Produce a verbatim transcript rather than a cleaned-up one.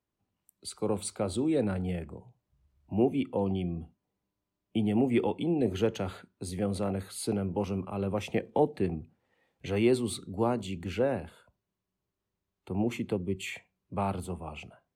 skoro wskazuje na Niego, mówi o Nim i nie mówi o innych rzeczach związanych z Synem Bożym, ale właśnie o tym, że Jezus gładzi grzech, to musi to być bardzo ważne.